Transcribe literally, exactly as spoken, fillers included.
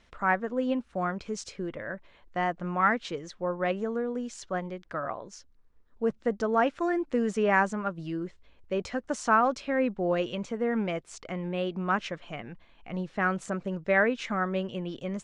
privately informed his tutor that the Marches were regularly splendid girls. With the delightful enthusiasm of youth, they took the solitary boy into their midst and made much of him, and he found something very charming in the innocent